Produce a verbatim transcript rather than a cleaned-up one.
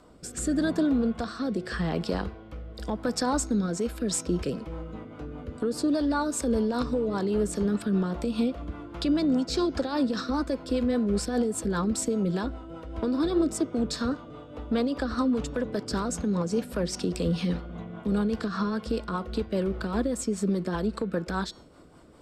सिदरतुल मुंतहा दिखाया गया और पचास नमाजें फ़र्ज़ की गईं। रसूलुल्लाह सल्लल्लाहु अलैहि वसल्लम फरमाते हैं कि मैं नीचे उतरा यहाँ तक कि मैं मूसा अलैहिस्सलाम से मिला। उन्होंने मुझसे पूछा, मैंने कहा मुझ पर पचास नमाजें फ़र्ज़ की गई हैं। उन्होंने कहा कि आपके पैरोकार ऐसी जिम्मेदारी को बर्दाश्त